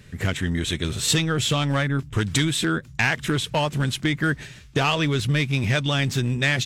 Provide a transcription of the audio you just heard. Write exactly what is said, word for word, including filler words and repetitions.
country music as a singer, songwriter, producer, actress, author, and speaker. Dolly was making headlines in Nashville